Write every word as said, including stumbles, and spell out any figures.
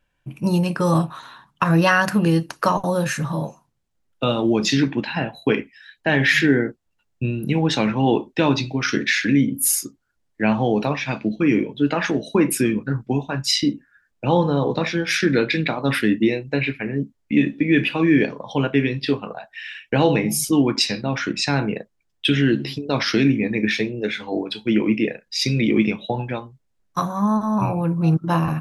你那个耳压特别高的时候，呃，我其实不太会，但是，嗯，因为我小时候掉进过水池里一次，然后我当时还不会游泳，就是当时我会自由泳，但是我不会换气。然后呢，我当时试着挣扎到水边，但是反正越越飘越远了，后来被别人救上来。然后每次我潜到水下面，就是听到水里面那个声音的时候，我就会有一点心里有一点慌张。哦，嗯。我明白。